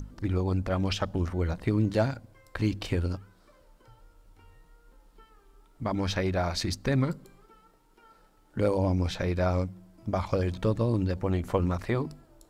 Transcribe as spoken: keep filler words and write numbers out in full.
y luego entramos a configuración ya, clic izquierdo. Vamos a ir a sistema, luego vamos a ir a abajo del todo donde pone información